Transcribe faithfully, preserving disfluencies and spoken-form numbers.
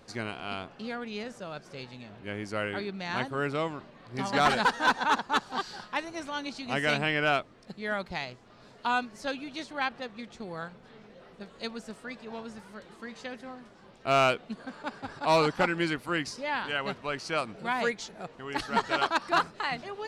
He's gonna. Uh, he already is so upstaging you. Yeah, he's already. Are you mad? My career's over. He's oh. got it. I think as long as you can. I gotta sing, hang it up. You're okay. Um, so you just wrapped up your tour. The, it was the freak. What was the fr- freak show tour? Uh, oh, the Country Music Freaks. Yeah. Yeah, with Blake Shelton. Right. Freak show. Can we just wrap that up? God, it was